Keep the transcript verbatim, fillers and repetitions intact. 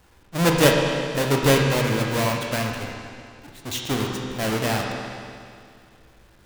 On the deck lay the dead body of Lawrence Bannikin, which the stewards carried out.